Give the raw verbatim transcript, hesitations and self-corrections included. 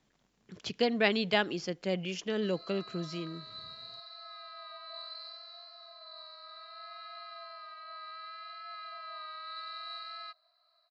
Chicken Briyani Dum is a traditional local cuisine.